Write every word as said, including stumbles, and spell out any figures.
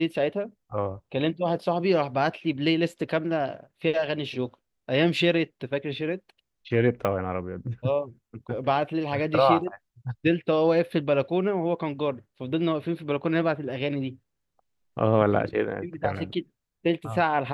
جديد ساعتها. اه كلمت واحد صاحبي راح بعت لي بلاي ليست كامله فيها اغاني الجوكر، ايام شيرت، فاكر شيرت؟ شربت طبعا يا ابيض. اه، بعت لي الحاجات دي اختراع. شيرت. فضلت هو واقف في البلكونه وهو كان جار، فضلنا واقفين في البلكونه نبعت الاغاني دي. اه لا شيء بتاع كان. سكه تلت اه ساعه